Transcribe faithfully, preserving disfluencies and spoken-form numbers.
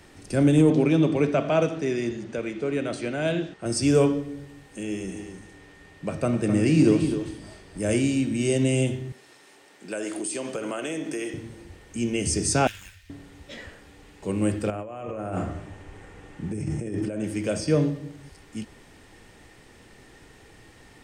que han venido ocurriendo por esta parte del territorio nacional han sido eh, bastante medidos, y ahí viene la discusión permanente y necesaria con nuestra barra de planificación.